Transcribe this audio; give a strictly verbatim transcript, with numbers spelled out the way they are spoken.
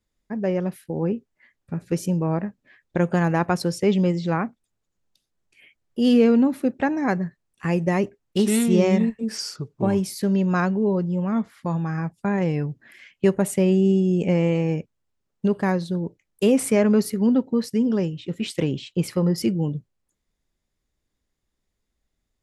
Daí ela foi, ela foi-se embora para o Canadá, passou seis meses lá e eu não fui para nada. Aí daí, esse Que era, isso, ó, pô? isso me magoou de uma forma, Rafael. Eu passei, eh, no caso, esse era o meu segundo curso de inglês. Eu fiz três, esse foi o meu segundo.